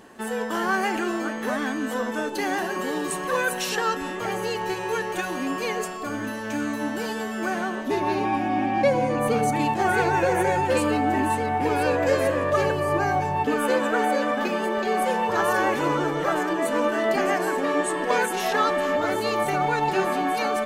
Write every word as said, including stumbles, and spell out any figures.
I do it plan for the Devil's Workshop. Anything we're doing is done doing well. Must be working, working well, working. I do it plans for the Devil's Workshop. Anything we're doing is